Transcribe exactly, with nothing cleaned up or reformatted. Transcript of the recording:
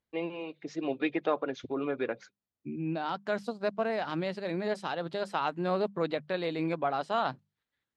नहीं, किसी मूवी की तो अपन स्कूल में भी रख सकते। ना कर सकते, पर हमें ऐसे करेंगे जैसे सारे बच्चे का साथ में हो तो प्रोजेक्टर ले लेंगे बड़ा सा।